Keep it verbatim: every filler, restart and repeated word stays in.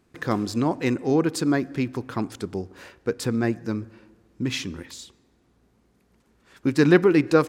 comes not in order to make people comfortable, but to make them missionaries. We've deliberately dovetailed